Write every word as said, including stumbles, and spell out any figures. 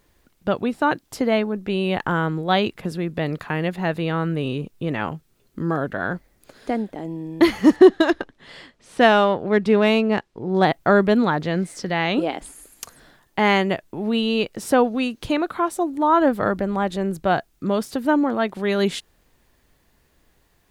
But we thought today would be um, light because we've been kind of heavy on the, you know, murder. Dun dun. So we're doing le- urban legends today. Yes. And we, so we came across a lot of urban legends, but most of them were like really sh-